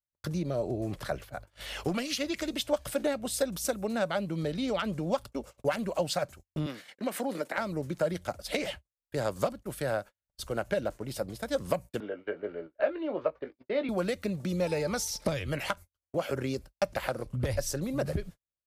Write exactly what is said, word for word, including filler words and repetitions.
قديمه ومتخلفه، وماهيش هذيك اللي باش توقف النهب والسلب. السلب والنهب عنده ماليه وعنده وقته وعنده اوساطه. المفروض نتعاملوا بطريقه صحيح فيها الضبط وفيها سكون ابيل لا بوليس ادمنستراتيف، الضبط الامني والضبط الاداري، ولكن بما لا يمس طيب. من حق وحريه التحرك السلمي المدني.